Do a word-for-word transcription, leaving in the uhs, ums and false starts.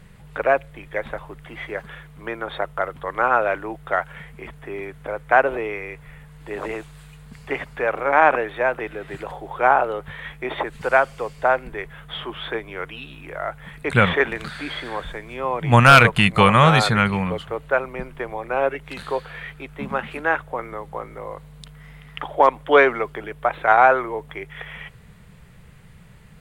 esa justicia menos acartonada, Luca, este, tratar de, de, de desterrar ya de, de los juzgados ese trato tan de su señoría, claro. Excelentísimo señor. Monárquico, ¿no? Monárquico, dicen algunos. Totalmente monárquico. Y te imaginas cuando, cuando Juan Pueblo, que le pasa algo que